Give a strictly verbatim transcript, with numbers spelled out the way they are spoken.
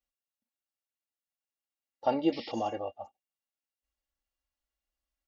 단기부터 말해봐봐.